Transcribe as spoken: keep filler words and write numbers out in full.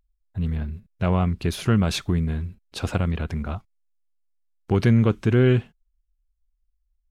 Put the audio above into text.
아니면 나와 함께 술을 마시고 있는 저 사람이라든가 모든 것들을